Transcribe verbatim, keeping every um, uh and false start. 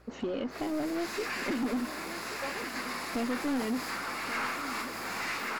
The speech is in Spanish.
fiesta o algo así. ¿Vas a tener?